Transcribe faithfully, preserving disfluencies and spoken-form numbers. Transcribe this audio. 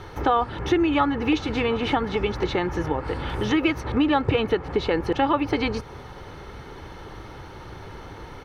To trzy miliony dwieście dziewięćdziesiąt dziewięć tysięcy złotych. Żywiec milion pięćset tysięcy. Czechowice-Dziedzice